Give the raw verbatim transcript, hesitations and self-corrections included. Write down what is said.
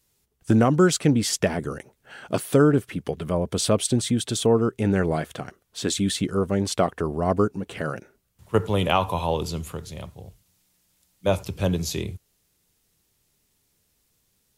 The numbers can be staggering. A third of people develop a substance use disorder in their lifetime, says U C Irvine's Doctor Robert McCarran. Crippling alcoholism, for example, meth dependency.